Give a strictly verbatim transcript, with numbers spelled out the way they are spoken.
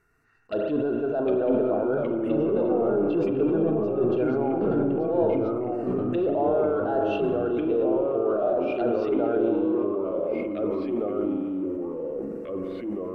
Like, does, does that mean no the farmer? Or just the women in general? Well, they are actually already in for, uh, I've seen already, I've seen already, I've seen already.